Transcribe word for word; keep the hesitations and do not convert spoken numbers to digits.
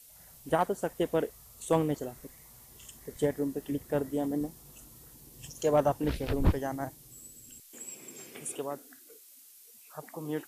जा तो सकते पर सॉन्ग नहीं चला सकते। तो चैट रूम पे क्लिक कर दिया मैंने। उसके बाद अपने चैट रूम पे जाना है। उसके बाद आपको म्यूट